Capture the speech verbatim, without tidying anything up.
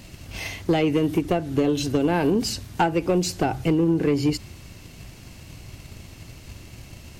La identitat dels donants ha de constar en un registre